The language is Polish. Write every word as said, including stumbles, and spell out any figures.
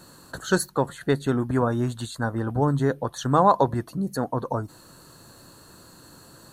Wszystko w świecie lubiła jeździć na wielbłądzie, otrzymała obietnicę od ojca.